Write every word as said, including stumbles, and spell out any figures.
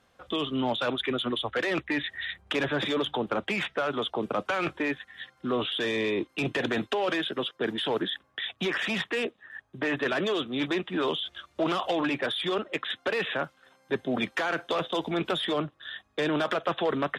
no sabemos quiénes son los oferentes, quiénes han sido los contratistas, los contratantes, los eh, interventores, los supervisores, y existe desde el año dos mil veintidós una obligación expresa de publicar toda esta documentación en una plataforma que